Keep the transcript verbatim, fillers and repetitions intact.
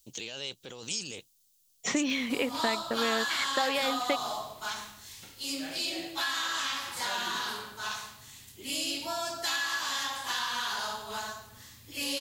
Intriga de, pero dile. Sí, exacto, pero todavía él se...